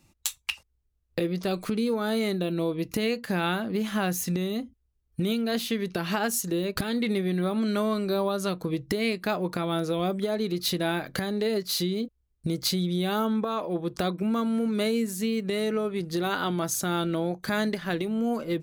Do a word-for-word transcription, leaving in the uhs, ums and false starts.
Ebitakuri wayenda nobiteeka bihasire ningashi bitahasire kandi nibinuba munonga waaza kubiteeka okabanza wabyarurikira kandi eki nikiyamba obutagumamu maizi reero bigira amasaano kandi harimu